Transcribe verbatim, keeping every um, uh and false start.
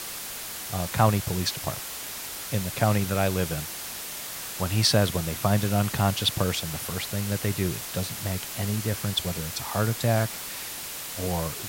uh, county police department in the county that I live in, when he says when they find an unconscious person, the first thing that they do, it doesn't make any difference whether it's a heart attack or